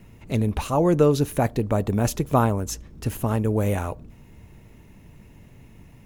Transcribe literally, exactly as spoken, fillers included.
and empower those affected by domestic violence to find a way out.